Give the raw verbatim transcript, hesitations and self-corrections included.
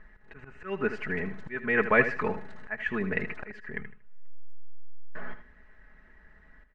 To fulfill this dream, we have made a bicycle actually make ice cream.